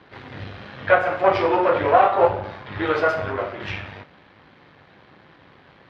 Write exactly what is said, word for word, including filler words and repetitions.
Kad sam počeo lupati ovako, bilo je sasvim druga priča.